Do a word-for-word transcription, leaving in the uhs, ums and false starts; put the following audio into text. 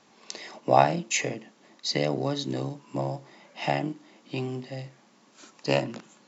Why should there was no more ham in the den?